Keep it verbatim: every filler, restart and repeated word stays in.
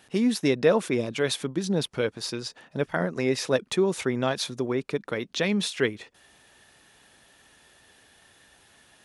He used the Adelphi address for business purposes, and apparently he slept two or three nights of the week at Great James Street.